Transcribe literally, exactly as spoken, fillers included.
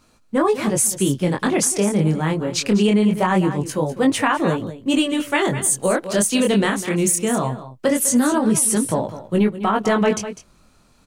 Knowing how to speak and understand a new language can be an invaluable tool when traveling, meeting new friends, or just even to master a new skill. But it's not always simple when you're bogged down by t-